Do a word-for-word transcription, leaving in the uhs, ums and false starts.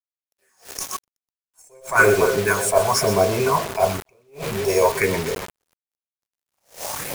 Fue padre del famoso marino Antonio de Oquendo.